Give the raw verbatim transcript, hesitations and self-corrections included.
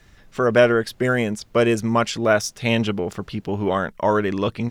for a better experience, but is much less tangible for people who aren't already looking